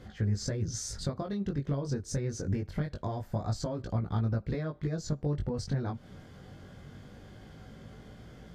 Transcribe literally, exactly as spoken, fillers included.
actually says. So according to the clause, it says the threat of uh, assault on another player, player support personnel